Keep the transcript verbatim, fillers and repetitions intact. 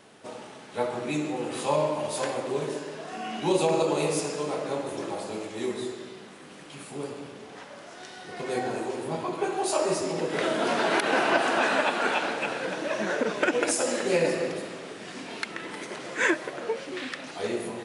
Já cumprindo só, só para dois. Duas horas da manhã sentou na cama do pastor de Deus. O que foi? Eu estou bem com ele. Mas como é que eu vou saber se não estou bem? Por isso é dez. Aí ele falou.